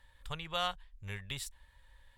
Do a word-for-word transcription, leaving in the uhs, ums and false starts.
বা নিৰ্দিষ্ট